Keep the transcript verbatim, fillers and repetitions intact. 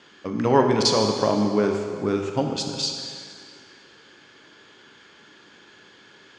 Nor are we going to solve the problem with, with homelessness.